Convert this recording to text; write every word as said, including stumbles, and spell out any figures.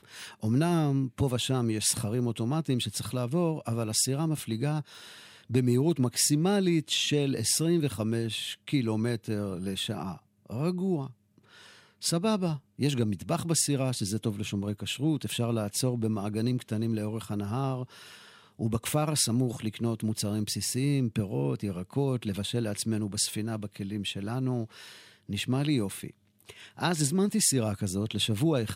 אמנם פה ושם יש סחרים אוטומטיים שצריך לעבור, אבל הסירה מפליגה במהירות מקסימלית של עשרים וחמישה קילומטר לשעה. רגוע. סבבה. יש גם מטבח בסירה, שזה טוב לשומרי כשרות, אפשר לעצור במעגנים קטנים לאורך הנהר, ובכפר הסמוך לקנות מוצרים בסיסיים, פירות, ירקות, לבשל לעצמנו בספינה בכלים שלנו. נשמע לי יופי. אז הזמנתי סירה כזאת לשבוע אחד,